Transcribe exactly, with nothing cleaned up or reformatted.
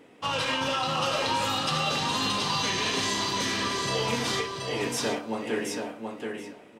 It's uh, one thirty. It's uh, one thirty.